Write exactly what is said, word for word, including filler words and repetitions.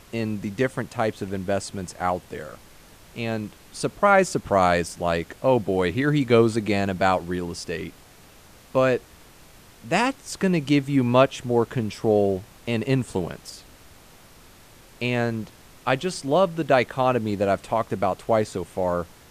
in the different types of investments out there. And surprise, surprise, like, oh boy, here he goes again about real estate. But that's going to give you much more control and influence. And I just love the dichotomy that I've talked about twice so far